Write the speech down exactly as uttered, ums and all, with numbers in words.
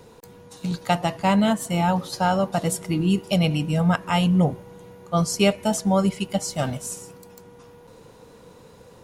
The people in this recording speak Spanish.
El katakana se ha usado para escribir en el idioma ainu, con ciertas modificaciones.